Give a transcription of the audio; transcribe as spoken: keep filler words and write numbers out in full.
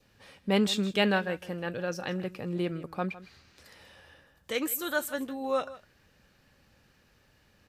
Menschen generell kennenlernt oder so Einblick in Leben bekommt. Denkst du, dass wenn du